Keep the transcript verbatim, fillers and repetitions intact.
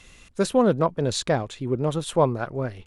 If this one had not been a scout, he would not have swum that way.